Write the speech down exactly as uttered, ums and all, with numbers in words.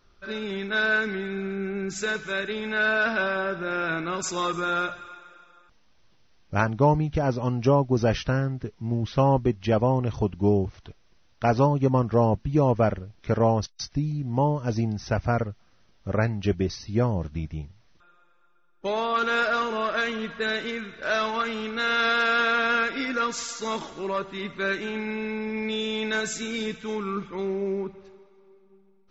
لقينا من سفرنا هذا نصبا. و هنگامی که از آنجا گذشتند موسی به جوان خود گفت غذایمان را بیاور که راستی ما از این سفر رنج بسیار دیدیم. قال أرأيت إذ أوينا إلى الصخرة فإني نسيت الحوت.